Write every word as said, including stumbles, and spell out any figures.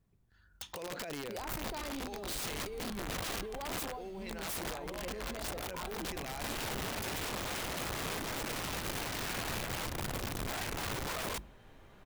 Colocaria ou Serginho, ou Renato Gaúcho, para Bom Pilar.